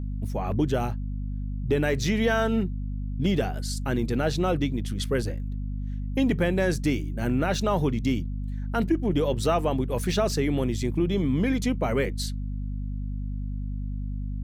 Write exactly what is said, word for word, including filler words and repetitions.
for Abuja, the Nigerian leaders and international dignitaries present. Independence Day na national holiday, and people dey observe am with official ceremonies including military parades